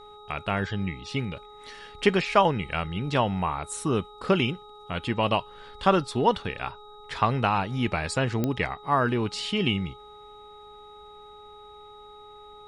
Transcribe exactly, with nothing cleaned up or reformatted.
啊，当然是女性的。这个少女啊，名叫马刺科林啊。据报道，她的左腿啊长达 一百三十五点二六七厘米。